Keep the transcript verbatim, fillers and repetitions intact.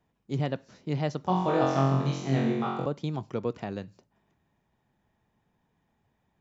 It had a it has a portfolio of companies and a remarkable team of global talent.